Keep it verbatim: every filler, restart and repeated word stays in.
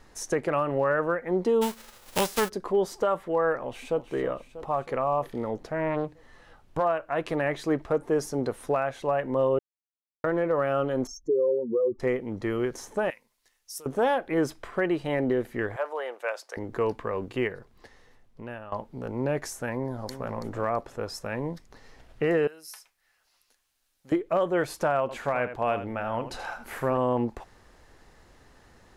stick it on wherever, and do all sorts of cool stuff where I'll shut the uh, pocket off and it'll turn. But I can actually put this into flashlight mode, turn it around, and still rotate and do its thing. So that is pretty handy if you're heavily investing in GoPro gear. Now, the next thing, hopefully I don't drop this thing, is the other style tripod mount from